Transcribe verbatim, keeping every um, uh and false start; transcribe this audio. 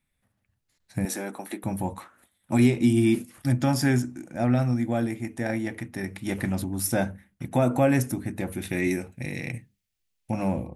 Se, se me complica un poco. Oye, y entonces, hablando de igual de G T A, ya que te, ya que nos gusta, ¿cuál, cuál es tu G T A preferido? Eh, uno.